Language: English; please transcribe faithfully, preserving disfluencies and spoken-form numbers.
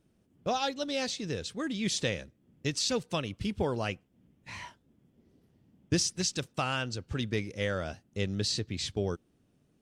Well, I, let me ask you this. Where do you stand? It's so funny. People are like, this, this defines a pretty big era in Mississippi sport.